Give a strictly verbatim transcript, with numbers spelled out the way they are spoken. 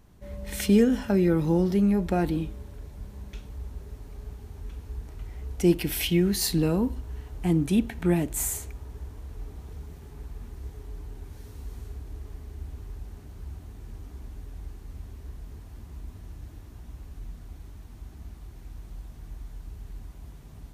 Feel how you're holding your body. Take a few slow and deep breaths.